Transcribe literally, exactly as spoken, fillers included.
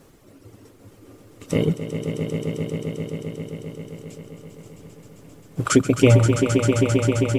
Okay. Click again.